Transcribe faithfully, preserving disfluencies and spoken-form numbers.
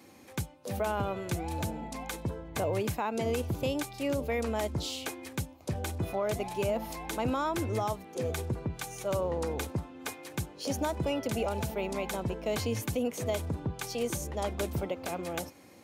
from the Uy family. Thank you very much for the gift. My mom loved it. So she's not going to be on frame right now because she thinks that she's not good for the camera.